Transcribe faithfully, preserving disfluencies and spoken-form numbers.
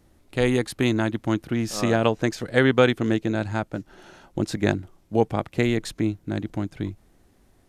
K E X B ninety point three Seattle. Uh, Thanks for everybody for making that happen. Once again, Warpop, K E X B ninety point three.